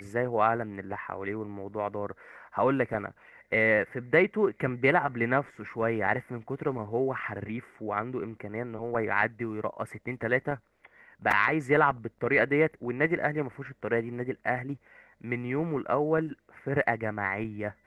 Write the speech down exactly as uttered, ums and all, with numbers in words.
ازاي هو اعلى من اللي حواليه والموضوع دار. هقول لك انا، آه، في بدايته كان بيلعب لنفسه شويه، عارف، من كتر ما هو حريف وعنده امكانيه ان هو يعدي ويرقص اتنين تلاته، بقى عايز يلعب بالطريقه ديت. والنادي الاهلي ما فيهوش الطريقه دي. النادي الاهلي من يومه الاول فرقه جماعيه،